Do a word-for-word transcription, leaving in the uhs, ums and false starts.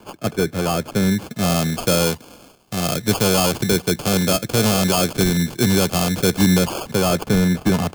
update a lot of things. Um, so uh, this allows us to basically turn, turn around live streams in real time. So if you miss the live streams, you don't have